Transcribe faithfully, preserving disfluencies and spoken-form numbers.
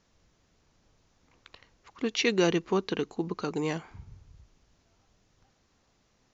включи гарри поттер и кубок огня